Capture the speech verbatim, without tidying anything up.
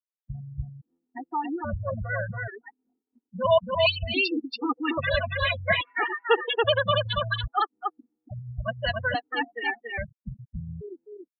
I saw you on the bird. No, baby! What's that first thing there?